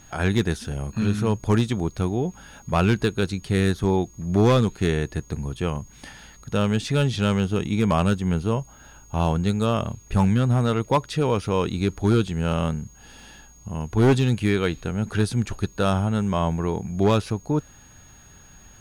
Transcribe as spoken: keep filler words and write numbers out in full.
알게 됐어요. 그래서 음. 버리지 못하고 마를 때까지 계속 모아놓게 됐던 거죠. 그다음에 시간이 지나면서 이게 많아지면서 아 언젠가 벽면 하나를 꽉 채워서 이게 보여지면 어, 보여지는 기회가 있다면 그랬으면 좋겠다 하는 마음으로 모았었고